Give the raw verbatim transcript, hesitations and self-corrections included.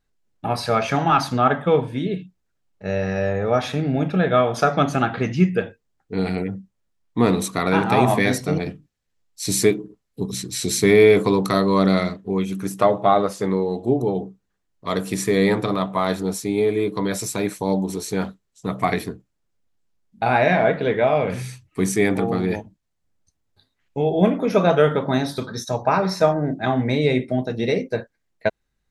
Nossa, eu achei o máximo. Na hora que eu vi, é, eu achei muito legal. Sabe quando você não acredita? Aham. Mano, os caras devem estar Ah, em ó, festa, pensei. velho. Se você, se se você colocar agora hoje Crystal Palace no Google, a hora que você entra na página assim, ele começa a sair fogos assim, ó, na página. Ah, é? Olha que legal, velho. Depois você entra pra ver. O, o único jogador que eu conheço do Crystal Palace é um, é um meia e ponta direita,